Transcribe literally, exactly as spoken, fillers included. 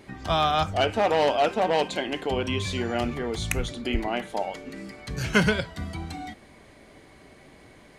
Uh, I thought all I thought all technical idiocy around here was supposed to be my fault.